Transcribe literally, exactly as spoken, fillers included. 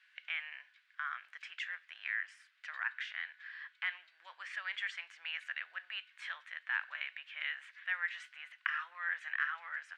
in um, the Teacher of the Year's direction. And what was so interesting to me is that it would be tilted that way because there were just these hours and hours of